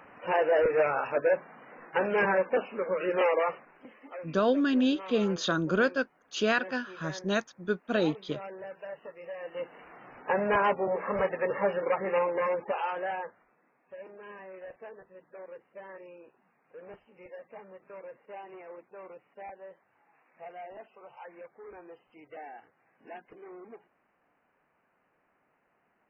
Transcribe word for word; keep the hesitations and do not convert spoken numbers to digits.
Dominee kin sa'n grutte tsjerke hast net bepreekje. المسجد إذا كان في الدور الثاني أو الدور الثالث فلا يصلح أن يكون مسجدا لكنه